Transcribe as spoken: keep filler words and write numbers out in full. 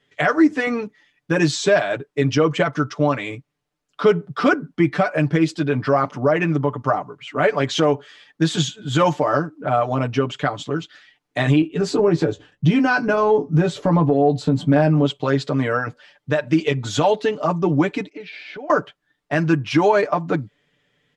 Everything that is said in Job chapter twenty could could be cut and pasted and dropped right into the book of Proverbs, right? Like, so this is Zophar, uh, one of Job's counselors, and he this is what he says: "Do you not know this from of old, since man was placed on the earth, that the exalting of the wicked is short, and the joy of the